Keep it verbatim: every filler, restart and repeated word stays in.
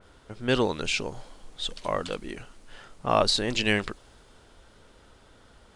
middle initial, so R W. Uh, so engineering